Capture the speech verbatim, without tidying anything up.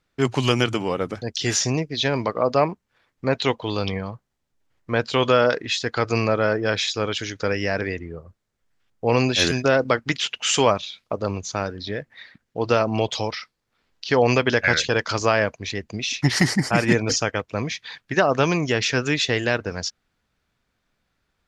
Ve kullanırdı bu arada. Ya kesinlikle canım, bak adam metro kullanıyor. Metroda işte kadınlara, yaşlılara, çocuklara yer veriyor. Onun Evet. dışında bak bir tutkusu var adamın sadece. O da motor. Ki onda bile kaç Evet. kere kaza yapmış etmiş. Her yerini sakatlamış. Bir de adamın yaşadığı şeyler de mesela.